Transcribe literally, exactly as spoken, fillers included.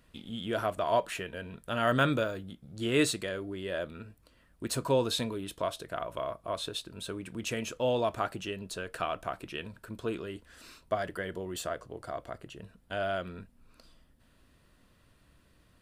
you have that option. And and I remember years ago we um we took all the single-use plastic out of our, our system. So we we changed all our packaging to card packaging, completely biodegradable, recyclable card packaging. Um,